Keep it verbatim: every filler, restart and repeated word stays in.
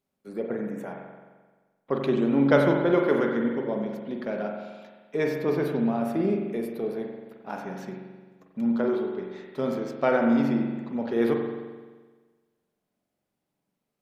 Eso es de aprendizaje. Porque yo nunca supe lo que fue que mi papá me explicara, esto se suma así, esto se hace así. Nunca lo supe. Entonces, para mí sí, como que eso